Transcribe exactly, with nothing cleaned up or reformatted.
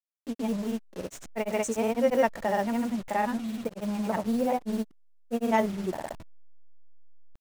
y pues, presidente de la Academia Mexicana de Minería y Heráldica.